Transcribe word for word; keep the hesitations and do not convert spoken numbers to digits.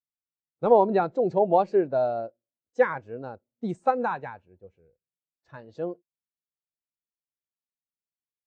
那么我们讲众筹模式的价值呢，第三大价值就是产生